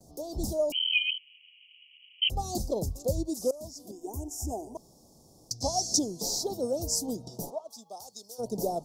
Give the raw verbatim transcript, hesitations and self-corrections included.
Baby girl's Michael. Baby girl's fiance. Part two, Sugar Ain't Sweet. Brought to you by the American Diabetes